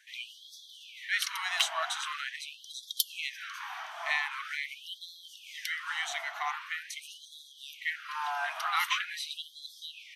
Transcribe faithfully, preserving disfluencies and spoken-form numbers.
Basically, the way this works is when I just in and a rig, we were using a cotter pin tool. In production, this is